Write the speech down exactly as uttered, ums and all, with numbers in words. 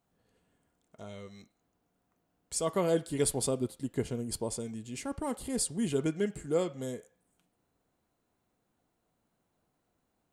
Euh, Puis c'est encore elle qui est responsable de toutes les cochonneries qui se passent à N D G. Je suis un peu en crise. Oui, j'habite même plus là, mais...